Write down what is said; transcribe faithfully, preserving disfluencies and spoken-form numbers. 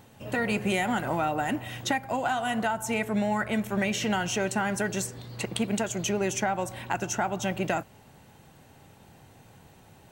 thirty p m on O L N. Check O L N dot C A for more information on showtimes, or just keep in touch with Julia's Travels at the travel junkie dot com.